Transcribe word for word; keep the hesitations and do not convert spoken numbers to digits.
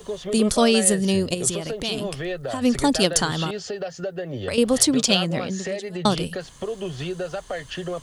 The employees of the new Asiatic Bank, having plenty of time, were able to retain their individuality